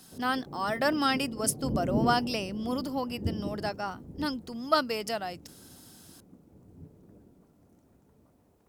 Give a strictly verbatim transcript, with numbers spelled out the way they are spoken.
ನಾನ್ order ಮಾಡಿದ್ ವಸ್ತು ಬರೋವಾಗ್ಲೇ ಮುರ್ದ್ ಹೋಗಿದ್ದನ್ ನೋಡ್ದಾಗ ನಂಗ್ ತುಂಬಾ ಬೇಜಾರಾಯ್ತು.